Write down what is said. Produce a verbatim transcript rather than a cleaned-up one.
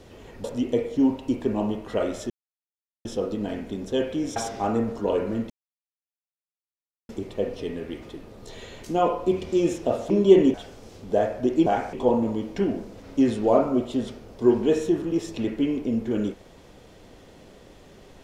The acute economic crisis of the nineteen thirties, unemployment it had generated. Now, it is a Indian that the impact economy too is one which is progressively slipping into an